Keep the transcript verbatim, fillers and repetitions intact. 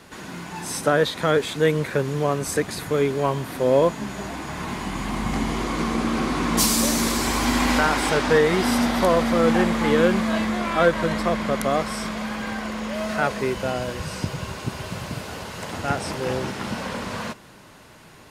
Stagecoach Lincoln one six three one four. That's a beast. Father Olympian, open topper bus. Happy days. That's new.